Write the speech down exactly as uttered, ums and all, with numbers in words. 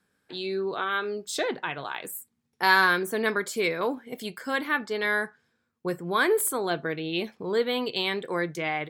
you um, should idolize. Um, so number two, if you could have dinner with one celebrity, living and or dead,